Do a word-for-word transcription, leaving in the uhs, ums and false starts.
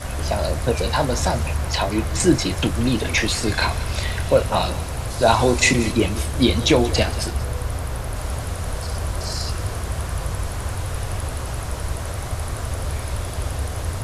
想的特征，他们擅长于自己独立的去思考，或啊、呃，然后去研研究这样子。